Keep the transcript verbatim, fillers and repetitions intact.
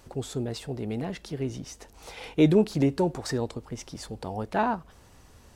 consommation des ménages qui résiste. Et donc il est temps pour ces entreprises qui sont en retard